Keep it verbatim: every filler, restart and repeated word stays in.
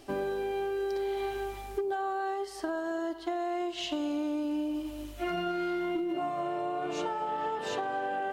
Najsvätejší Bože